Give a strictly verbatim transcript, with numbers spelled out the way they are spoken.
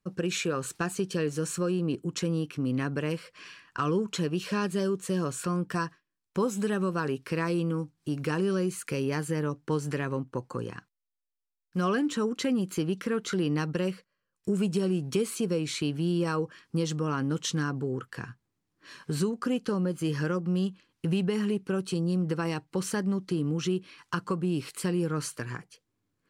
Prišiel Spasiteľ so svojimi učeníkmi na breh a lúče vychádzajúceho slnka pozdravovali krajinu i Galilejské jazero pozdravom pokoja. No len čo učeníci vykročili na breh, uvideli desivejší výjav, než bola nočná búrka. Z úkrytov medzi hrobmi vybehli proti nim dvaja posadnutí muži, ako by ich chceli roztrhať.